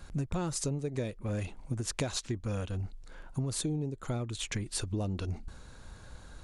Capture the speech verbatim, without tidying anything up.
They passed under the gateway with its ghastly burden, and were soon in the crowded streets of London.